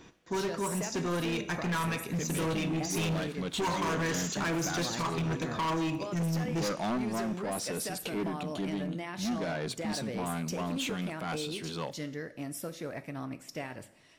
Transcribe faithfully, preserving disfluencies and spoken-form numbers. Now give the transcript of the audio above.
political instability, economic instability we've seen, poor harvest. I was just talking with a colleague in this online process is catered to giving you guys peace of mind while ensuring the fastest results. Gender and socioeconomic status.